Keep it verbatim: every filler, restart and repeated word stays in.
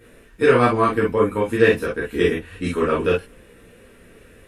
Eravamo anche un po' in confidenza perché i collaudatori